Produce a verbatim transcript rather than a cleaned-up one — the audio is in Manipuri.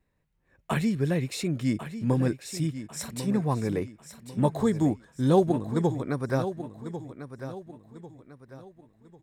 ꯑꯔꯤꯕ ꯂꯥꯏꯔꯤꯛꯁꯤꯡꯒꯤ ꯃꯃꯜ ꯑꯁꯤ ꯁꯥꯊꯤꯅ ꯋꯥꯡꯅ ꯂꯩ꯫ ꯃꯈꯣꯏꯕꯨ ꯂꯧꯕ ꯉꯝꯅꯕ ꯍꯣꯠꯅꯕꯗ